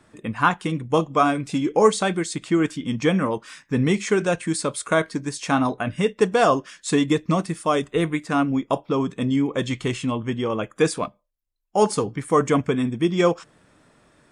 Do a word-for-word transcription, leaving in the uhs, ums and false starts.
in hacking, bug bounty, or cybersecurity in general, then make sure that you subscribe to this channel and hit the bell so you get notified every time we upload a new educational video like this one. Also, before jumping in the video,